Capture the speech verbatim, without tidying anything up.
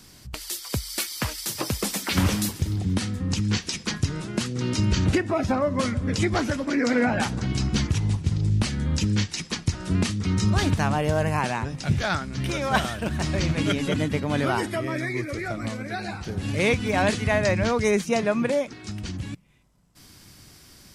¿Qué pasa con, qué pasa con Mario Vergara? ¿Dónde está Mario Vergara? Acá, no. Qué bárbaro. Intendente, ¿cómo le va? ¿Dónde está Mario? ¿Alguien lo vio, Mario Vergara? Eh, que, a ver, tirar de nuevo, que decía el hombre.